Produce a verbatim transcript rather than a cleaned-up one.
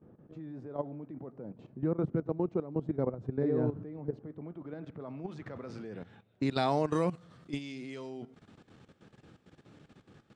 te dizer algo muito importante. Yo respeto mucho la música brasileña. Eu tenho um respeito muito grande pela música brasileira. Y la honro. Y eu